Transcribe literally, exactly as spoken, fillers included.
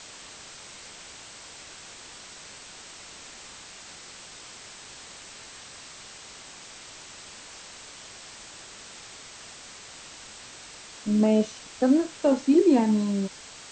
ماشي، طب نفس التوصيل يعني.